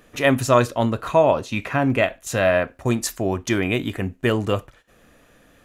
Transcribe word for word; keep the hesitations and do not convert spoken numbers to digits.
which emphasised on the cards. You can get uh, points for doing it. You can build up